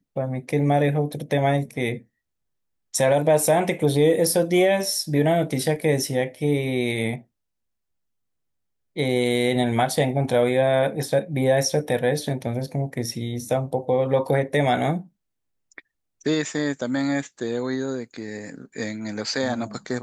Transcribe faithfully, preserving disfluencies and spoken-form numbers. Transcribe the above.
Para mí que el mar es otro tema del que se habla bastante. Inclusive esos días vi una noticia que decía que eh, en el mar se ha encontrado vida, extra- vida extraterrestre, entonces como que sí está un poco loco ese tema, ¿no? Sí, sí, también este, he oído de que en el océano, pues que es